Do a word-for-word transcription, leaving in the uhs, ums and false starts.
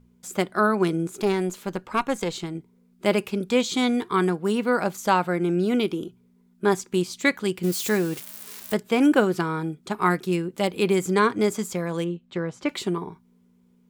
that Irwin stands for the proposition that a condition on a waiver of sovereign immunity must be strictly construed, but then goes on to argue that it is not necessarily jurisdictional.